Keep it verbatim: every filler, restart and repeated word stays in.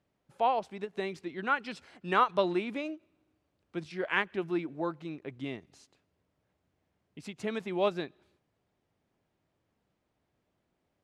false be the things that you're not just not believing, but that you're actively working against. You see, Timothy wasn't